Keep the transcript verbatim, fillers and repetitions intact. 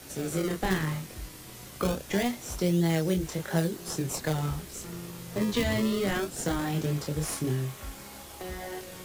in a bag, got dressed in their winter coats and scarves, and journeyed outside into the snow.